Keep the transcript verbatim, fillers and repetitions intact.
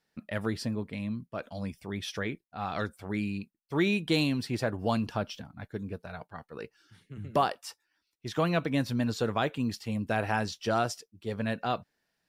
every single game, but only three straight, uh, or three three games he's had one touchdown. I couldn't get that out properly. But he's going up against a Minnesota Vikings team that has just given it up.